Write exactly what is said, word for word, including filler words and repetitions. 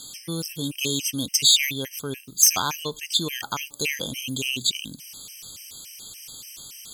good engagement to share your fruits. So I hope that you are out there engaging.